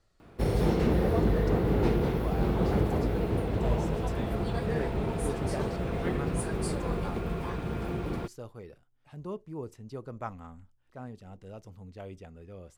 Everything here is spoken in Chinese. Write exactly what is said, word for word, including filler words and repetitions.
社会的很多比我成就更棒啊！刚刚有讲到得到总统教育奖的，就